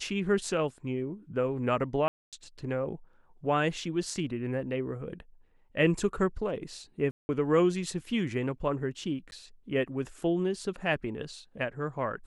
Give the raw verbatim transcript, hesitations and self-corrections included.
She herself knew, though not obliged to know, why she was seated in that neighborhood, and took her place, if with a rosy suffusion upon her cheeks, yet with fullness of happiness at her heart.